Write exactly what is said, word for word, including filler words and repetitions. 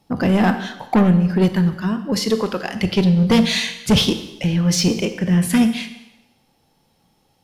のかや心に触れたのかを知ることができるので、ぜひ、えー、教えてください。